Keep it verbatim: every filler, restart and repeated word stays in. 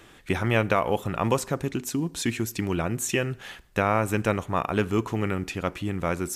Wir haben ja da auch ein Amboss-Kapitel zu, Psychostimulantien. Da sind dann nochmal alle Wirkungen und Therapiehinweise